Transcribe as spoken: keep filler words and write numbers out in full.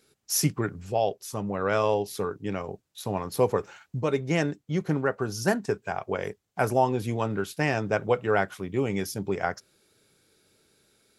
secret vault somewhere else, or, you know, so on and so forth. But again, you can represent it that way as long as you understand that what you're actually doing is simply accessing